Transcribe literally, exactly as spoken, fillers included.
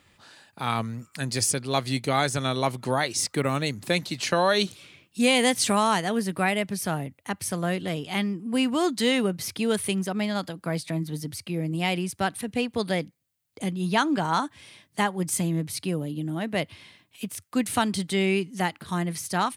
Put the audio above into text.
um, and just said, love you guys and I love Grace. Good on him. Thank you, Troy. Yeah, that's right. That was a great episode. Absolutely. And we will do obscure things. I mean, not that Grace Jones was obscure in the eighties, but for people that are younger, that would seem obscure, you know, but it's good fun to do that kind of stuff.